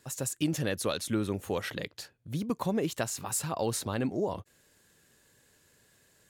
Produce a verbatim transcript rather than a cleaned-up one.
was das Internet so als Lösung vorschlägt. Wie bekomme ich das Wasser aus meinem Ohr?